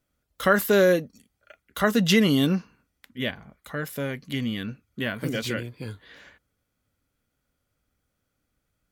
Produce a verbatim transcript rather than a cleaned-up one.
Cartha, Carthaginian, yeah, Carthaginian, yeah, I think that's right. Yeah.